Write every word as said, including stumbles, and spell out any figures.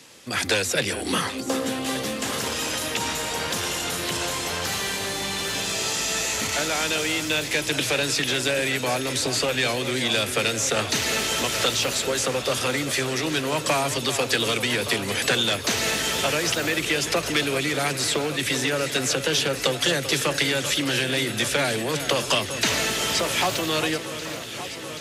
أحداث اليوم. العناوين: الكاتب الفرنسي الجزائري معلم صنصال يعود إلى فرنسا. مقتل شخص وإصابة آخرين في هجوم وقع في الضفة الغربية المحتلة. الرئيس الأمريكي يستقبل ولي العهد السعودي في زيارة ستشهد توقيع اتفاقيات في مجالي الدفاع والطاقة. صفحات نارية